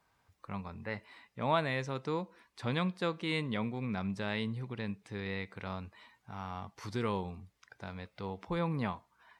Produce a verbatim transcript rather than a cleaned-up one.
그런 건데, 영화 내에서도 전형적인 영국 남자인 휴그랜트의 그런 아, 부드러움, 그 다음에 또 포용력,